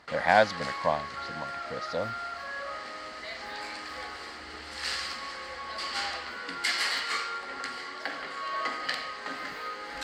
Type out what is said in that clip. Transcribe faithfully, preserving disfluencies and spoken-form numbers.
There has been a crime, said Monte Cristo.